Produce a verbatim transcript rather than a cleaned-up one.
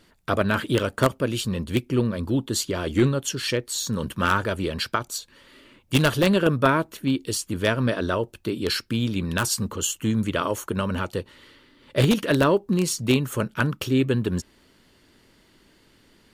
aber nach ihrer körperlichen Entwicklung ein gutes Jahr jünger zu schätzen und mager wie ein Spatz, die nach längerem Bad, wie es die Wärme erlaubte, ihr Spiel im nassen Kostüm wieder aufgenommen hatte, erhielt Erlaubnis, den von anklebendem